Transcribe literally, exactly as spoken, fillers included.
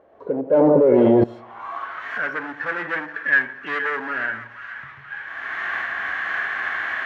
contemporaries as an intelligent and able man.